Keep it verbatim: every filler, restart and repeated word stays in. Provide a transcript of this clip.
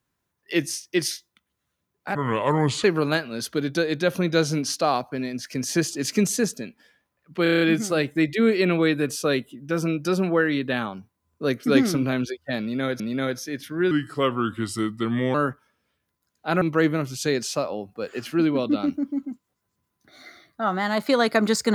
it's it's I don't know. I don't want to say relentless, but it it definitely doesn't stop, and it's consist it's consistent. But it's mm-hmm. like they do it in a way that's like doesn't doesn't wear you down like mm-hmm. like sometimes it can. You know, it's you know it's it's really clever because they're, they're more. I don't brave enough to say it's subtle, but it's really well done. Oh man, I feel like I'm just gonna.